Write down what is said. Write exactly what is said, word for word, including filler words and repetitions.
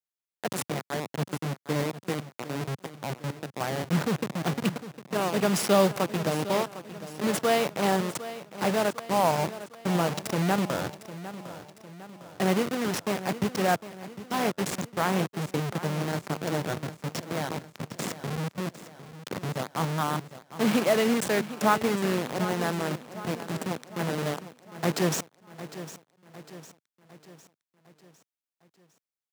Like, I'm so fucking gullible in this way, and I got a call from a, a member, and I didn't really understand. I picked it up. Hi, this is Brian from Facebook, and then I thought, whatever. Yeah. Uh-huh. And then he started talking to me, and then I'm like, wait, wait a minute. I just, I just, I just, I just, I just, I just.